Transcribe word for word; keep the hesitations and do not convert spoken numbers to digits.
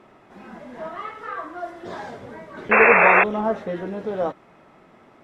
বন্ধ না হয় সেই জন্য তো